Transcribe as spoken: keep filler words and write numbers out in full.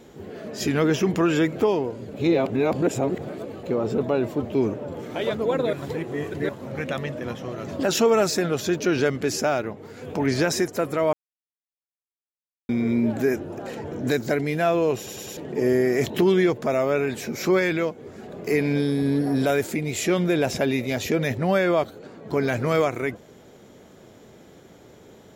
sino que es un proyecto que abrirá presa, que va a ser para el futuro. ¿Hay acuerdo de, de concretamente las obras? Las obras en los hechos ya empezaron, porque ya se está trabajando en de, determinados eh, estudios para ver el subsuelo, en la definición de las alineaciones nuevas, con las nuevas rectas.